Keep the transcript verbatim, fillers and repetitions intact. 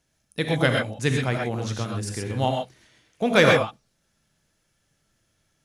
で今回もゼミ開講の時間ですけれども、今回は